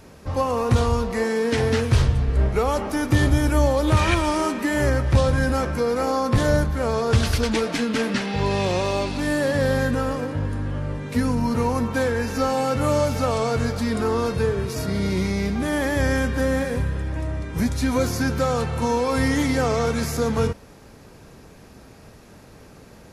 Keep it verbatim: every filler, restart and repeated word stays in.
पालांगे रात दिन रोलांगे पर न करांगे प्यार समझ मैनू आवे ना क्यों रोंदे ज़ारो ज़ार जिना दे सीने दे विच वसदा कोई यार समझ